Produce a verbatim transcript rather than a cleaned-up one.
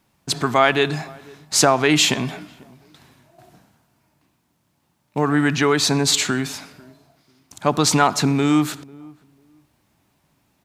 has provided salvation. Lord, we rejoice in this truth. Help us not to move